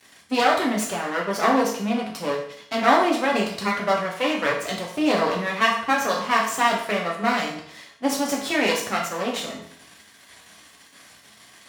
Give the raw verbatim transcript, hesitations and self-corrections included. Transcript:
The elder Miss Gower was always communicative, and always ready to talk about her favourites and to Theo in her half-puzzled, half-sad frame of mind. This was a curious consolation.